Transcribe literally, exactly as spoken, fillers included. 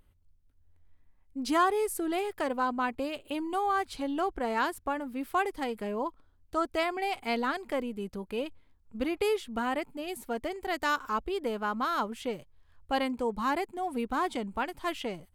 જ્યારે સુલેહ કરવા માટે એમનો આ છેલ્લો પ્રયાસ પણ વિફળ થઈ ગયો તો તેમણે એલાન કરી દીધું કે બ્રિટિશ ભારતને સ્વતંત્રતા આપી દેવામાં આવશે પરંતુ ભારતનું વિભાજન પણ થશે.